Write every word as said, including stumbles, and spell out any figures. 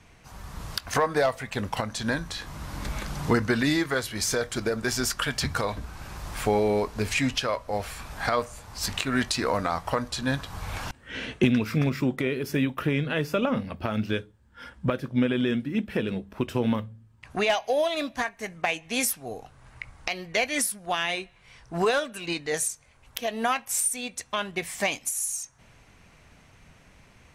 from the African continent. We believe, as we said to them, this is critical for the future of health security on our continent. Inxushunxushu ke ese-Ukraine ayisalanga ngaphandle bathi kumele lempi iphele ngokuphuthoma. We are all impacted by this war, and that is why world leaders cannot sit on the fence.